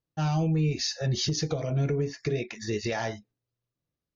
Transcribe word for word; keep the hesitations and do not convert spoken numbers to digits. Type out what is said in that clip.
Naw mis yn Llys y Goron yr Wyddgrug ddydd Iau.